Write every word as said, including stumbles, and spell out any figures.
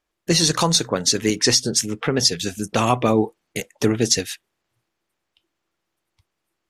This is a consequence of the existence of the primitives of the Darboux derivative.